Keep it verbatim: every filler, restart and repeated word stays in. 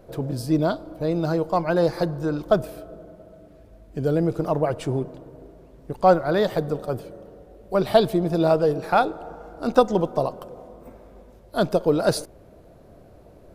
بالزنا فإنها يقام عليه حد القذف إذا لم يكن أربعة شهود، يقام عليه حد القذف. والحل في مثل هذه الحال أن تطلب الطلاق، أن تقول أست